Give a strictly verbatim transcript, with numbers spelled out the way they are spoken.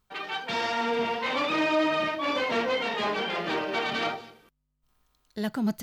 Lokomotiv